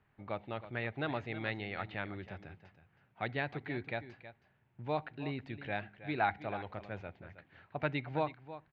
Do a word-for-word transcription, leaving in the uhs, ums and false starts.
gatnak, melyet nem az én mennyei atyám ültetett. Hagyjátok őket, vak létükre világtalanokat vezetnek. Ha pedig vak